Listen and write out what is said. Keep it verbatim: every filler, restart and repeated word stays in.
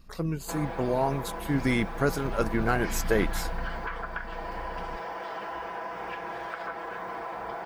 clemency belongs to the President of the United States.